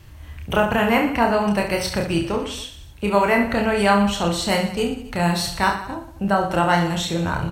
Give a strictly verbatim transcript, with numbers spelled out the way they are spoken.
Reprenem cada un d'aquests capítols i veurem que no hi ha un sol cèntim que escapa del treball nacional.